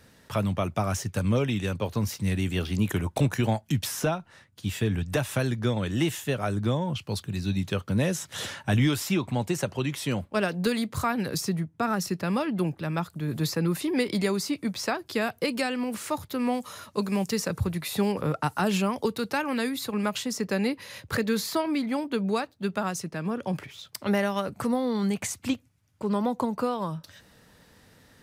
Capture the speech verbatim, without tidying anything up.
Pranopal paracétamol. Il est important de signaler, Virginie, que le concurrent U P S A, qui fait le Dafalgan et l'Efferalgan, je pense que les auditeurs connaissent, a lui aussi augmenté sa production. Voilà, Doliprane, c'est du paracétamol, donc la marque de, de Sanofi, mais il y a aussi U P S A qui a également fortement augmenté sa production euh, à Agen. Au total, on a eu sur le marché cette année près de cent millions de boîtes de paracétamol en plus. Mais alors, comment on explique qu'on en manque encore ?